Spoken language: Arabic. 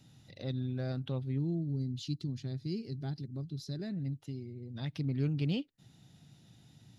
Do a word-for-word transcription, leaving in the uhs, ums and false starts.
الانترفيو ومشيتي ومش عارف ايه، اتبعت لك برضه رسالة ان انت معاكي مليون جنيه